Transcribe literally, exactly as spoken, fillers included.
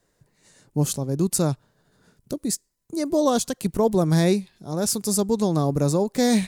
Vošla vedúca. To by nebolo až taký problém, hej, ale ja som to zabudol na obrazovke